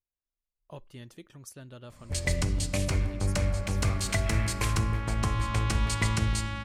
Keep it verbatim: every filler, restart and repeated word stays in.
Ob die Entwicklungsländer davon